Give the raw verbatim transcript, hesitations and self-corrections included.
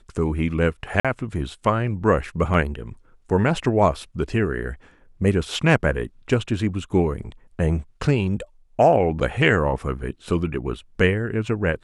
though he left half of his fine brush behind him, for Master Wasp, the terrier, made a snap at it just as he was going, and cleaned all the hair off of it so that it was bare as a rat's